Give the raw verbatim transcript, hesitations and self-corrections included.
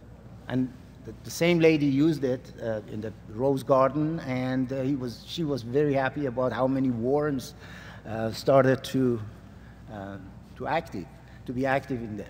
And the, the same lady used it uh, in the rose garden, and uh, he was, she was very happy about how many worms uh, started to, uh, to, active, to be active in there.